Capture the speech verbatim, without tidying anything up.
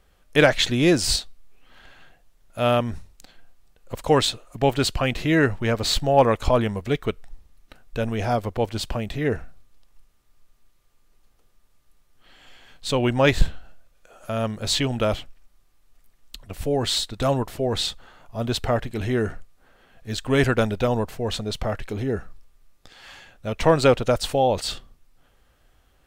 It actually is. Um, of course, above this point here, we have a smaller column of liquid than we have above this point here. So we might um, assume that the force, the downward force on this particle here is greater than the downward force on this particle here. Now it turns out that that's false.